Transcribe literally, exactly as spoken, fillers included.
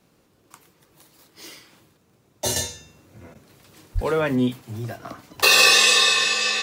俺はに。にだな。